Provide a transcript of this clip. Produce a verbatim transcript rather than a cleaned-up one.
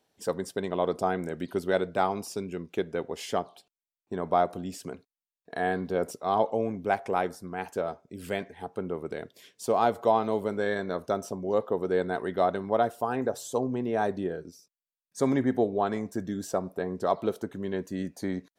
So I've been spending a lot of time there because we had a Down syndrome kid that was shot, you know, by a policeman. And uh, our own Black Lives Matter event happened over there. So I've gone over there and I've done some work over there in that regard. And what I find are so many ideas, so many people wanting to do something to uplift the community, to